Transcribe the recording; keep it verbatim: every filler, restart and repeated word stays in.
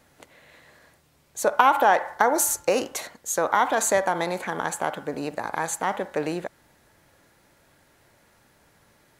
So after I, I was eight, so after I said that many times, I started to believe that. I started to believe